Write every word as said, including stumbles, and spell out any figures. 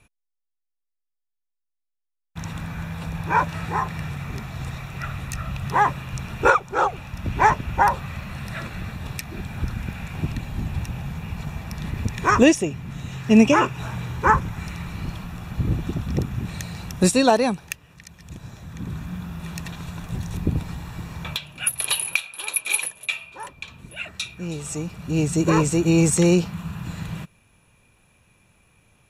Lucy, in the gate. Lucy, lie down. Easy, easy, easy, easy.